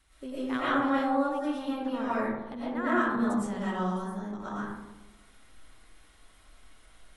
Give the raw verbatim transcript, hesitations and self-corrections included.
They found my lovely candy heart and had not melted at all in the pot.